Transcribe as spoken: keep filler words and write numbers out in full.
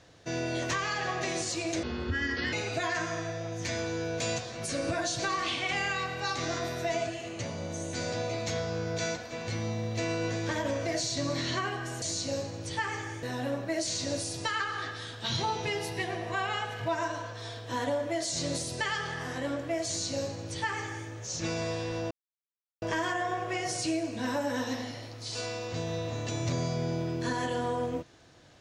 I don't miss you around to brush my hair off of my face. I don't miss your hugs, your touch. I don't miss your smile. I hope it's been worthwhile. I don't miss your smile. I don't miss your touch. I don't miss you much.